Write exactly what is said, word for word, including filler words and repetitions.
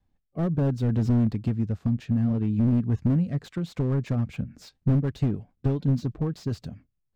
Our beds are designed to give you the functionality you need with many extra storage options. Number two, built-in support system.